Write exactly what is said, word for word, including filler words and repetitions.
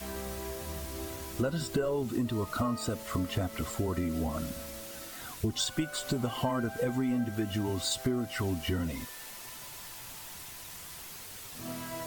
Let us delve into a concept from chapter forty-one, which speaks to the heart of every individual's spiritual journey.